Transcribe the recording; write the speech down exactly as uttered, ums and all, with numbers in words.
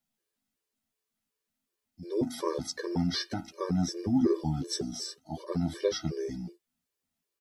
Notfalls kann man statt eines Nudelholzes auch eine Flasche nehmen.